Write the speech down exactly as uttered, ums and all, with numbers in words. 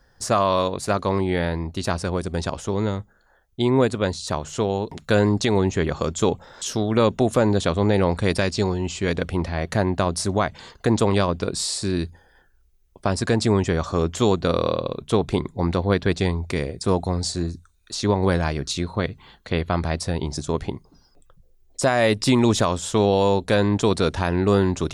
到四大公园地下社会这本小说呢？因为这本小说跟静文学有合作，除了部分的小说内容可以在静文学的平台看到之外，更重要的是凡是跟静文学有合作的作品，我们都会推荐给制作公司，希望未来有机会可以翻拍成影视作品。在进入小说跟作者谈论主题